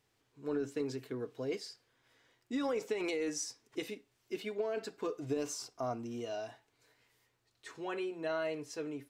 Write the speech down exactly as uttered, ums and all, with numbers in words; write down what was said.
one of the things it could replace. The only thing is, if you if you wanted to put this on the uh, twenty-nine seventy